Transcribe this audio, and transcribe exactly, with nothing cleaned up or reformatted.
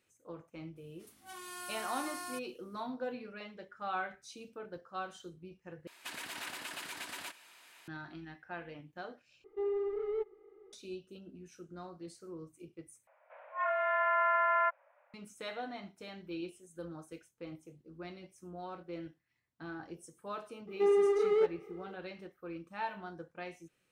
or ten days. And honestly, longer you rent the car, cheaper the car should be per day uh, in a car rental. You should know these rules. If it's between seven and ten days is the most expensive. When it's more than uh, it's fourteen days is cheaper. If you want to rent it for entire month, the price is